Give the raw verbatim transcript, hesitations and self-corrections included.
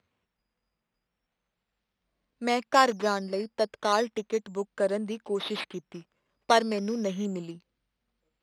ਮੈਂ ਘਰ ਜਾਣ ਲਈ ਤਤਕਾਲ ਟਿਕਟ ਬੁੱਕ ਕਰਨ ਦੀ ਕੋਸ਼ਿਸ਼ ਕੀਤੀ ਪਰ ਮੈਨੂੰ ਨਹੀਂ ਮਿਲੀ।